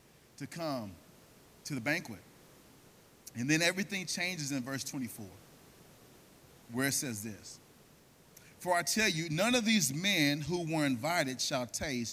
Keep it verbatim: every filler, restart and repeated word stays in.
to come to the banquet. And then everything changes in verse twenty-four, where it says this. For I tell you, none of these men who were invited shall taste